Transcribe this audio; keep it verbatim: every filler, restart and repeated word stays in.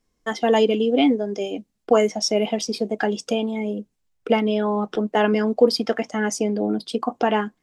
gimnasio al aire libre en donde puedes hacer ejercicios de calistenia y planeo apuntarme a un cursito que están haciendo unos chicos para